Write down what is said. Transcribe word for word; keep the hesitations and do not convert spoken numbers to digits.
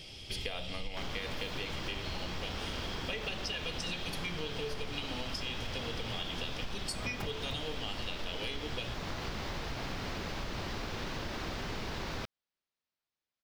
उसके आत्मा को वहाँ कैद कर दिया कि तेरी मौत का भाई बच्चा है, बच्चे से कुछ भी बोलते उसको अपनी मौत से तो वो तो मान ही जाता, कुछ भी बोलता ना वो मान जाता। वही वो